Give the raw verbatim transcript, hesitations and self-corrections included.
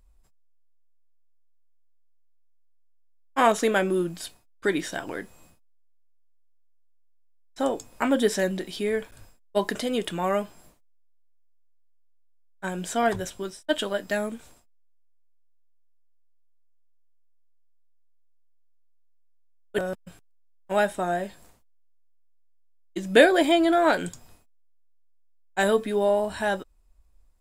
Honestly, my mood's pretty soured. So, I'm gonna just end it here. We'll continue tomorrow. I'm sorry this was such a letdown. Uh, Wi-Fi is barely hanging on. I hope you all have